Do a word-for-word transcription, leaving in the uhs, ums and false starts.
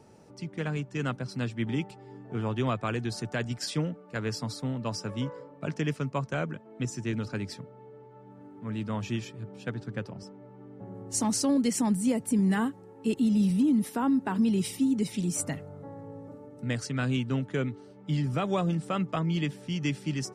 Particularité d'un personnage biblique. Et aujourd'hui, on va parler de cette addiction qu'avait Samson dans sa vie. Pas le téléphone portable, mais c'était une autre addiction. On lit dans Juge chapitre quatorze. Samson descendit à Timna et il y vit une femme parmi les filles de Philistins. Merci Marie. Donc, euh, il va voir une femme parmi les filles des Philistins.